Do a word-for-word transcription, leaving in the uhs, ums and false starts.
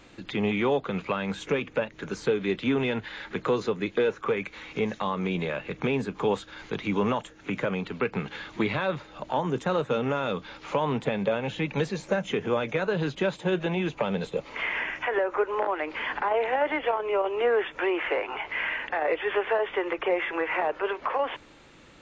to New York and flying straight back to the Soviet Union because of the earthquake in Armenia. It means, of course, that he will not be coming to Britain. We have on the telephone now from ten Downing Street, Missus Thatcher, who I gather has just heard the news, Prime Minister. Hello, good morning. I heard it on your news briefing. Uh, it was the first indication we've had, but of course